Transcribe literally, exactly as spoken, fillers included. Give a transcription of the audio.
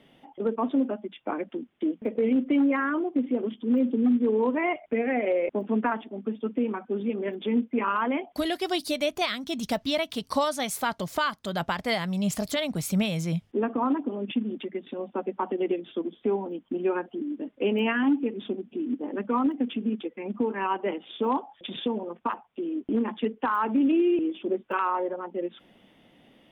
dove possono partecipare tutti. Perché riteniamo che sia lo strumento migliore per confrontarci con questo tema così emergenziale. Quello che voi chiedete è anche di capire che cosa è stato fatto da parte dell'amministrazione in questi mesi. La cronaca non ci dice che siano state fatte delle risoluzioni migliorative e neanche risolutive. La cronaca ci dice che ancora adesso ci sono fatti inaccettabili sulle strade, davanti alle scuole.